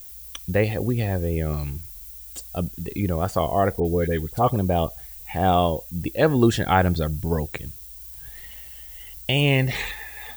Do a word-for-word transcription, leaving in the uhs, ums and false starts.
they ha- we have a um, a, you know, I saw an article where they were talking about how the evolution items are broken, and